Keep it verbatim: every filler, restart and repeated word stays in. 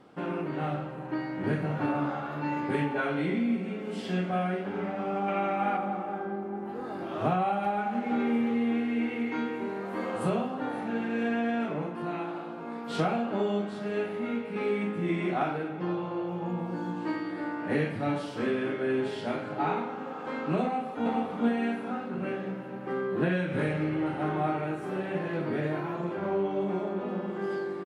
Вдали шибая, אני זוכר אותה, שעות שחיכיתי על ראש, את השמש שקעה, לא רחוק מחדרי, לבין המרזה והראש.